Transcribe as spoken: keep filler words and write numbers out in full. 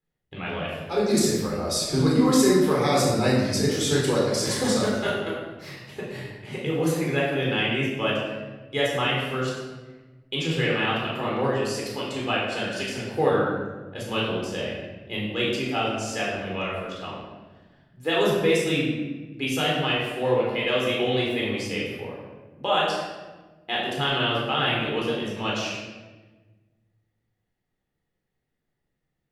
How did you save for a house? Because when you were saving for a house in the nineties, interest rates were at like six percent. It wasn't exactly the nineties, but yes, my first interest rate on my house for my mortgage was six point two five percent or six and a quarter, as Michael would say, in late two thousand seven when we bought our first home. That was basically, besides my four oh one k, that was the only thing we saved for. But at the time when I was buying, it wasn't as much